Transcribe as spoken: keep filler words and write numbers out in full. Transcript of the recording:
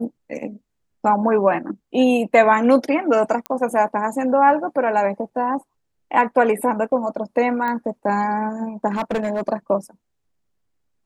eh, son muy buenos. Y te van nutriendo de otras cosas, o sea, estás haciendo algo, pero a la vez te estás actualizando con otros temas, te estás, estás aprendiendo otras cosas.